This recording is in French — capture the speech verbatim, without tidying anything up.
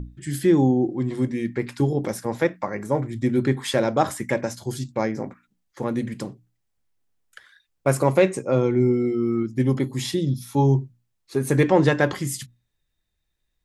Tu fais au, au niveau des pectoraux, parce qu'en fait, par exemple, du développé couché à la barre, c'est catastrophique, par exemple, pour un débutant. Parce qu'en fait, euh, le développé couché, il faut. Ça, ça dépend déjà de ta prise.